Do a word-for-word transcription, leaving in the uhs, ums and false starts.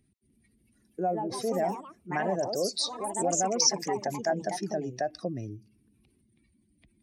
L'Albufera, mare de tots, guardava el secret amb tanta fidelitat com ell.